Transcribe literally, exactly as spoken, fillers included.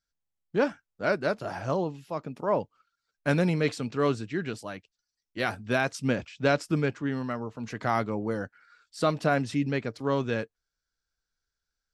Yeah, that that's a hell of a fucking throw. And then he makes some throws that you're just like, yeah, that's Mitch. That's the Mitch we remember from Chicago, where sometimes he'd make a throw that